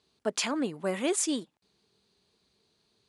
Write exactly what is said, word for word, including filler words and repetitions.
But tell me, where is he?